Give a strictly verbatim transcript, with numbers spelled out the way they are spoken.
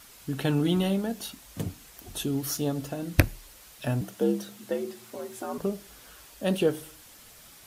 You can rename it to C M ten and build date, for example, and you have